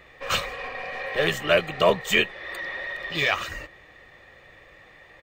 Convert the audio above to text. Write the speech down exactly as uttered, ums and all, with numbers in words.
Tastes like dog shit. Yeah.